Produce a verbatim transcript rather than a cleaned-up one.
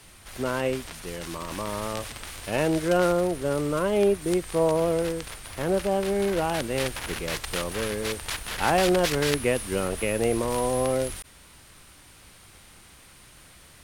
night, dear mama, and drunk the night before, and if ever I live to get sober, I'll never get drunk anymore.